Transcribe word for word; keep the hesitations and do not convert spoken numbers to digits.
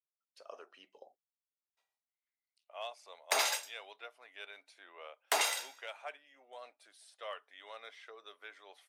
to other people. Awesome, awesome. Yeah, we'll definitely get into uh, Mooka. How do you want to start? Do you want to show the visuals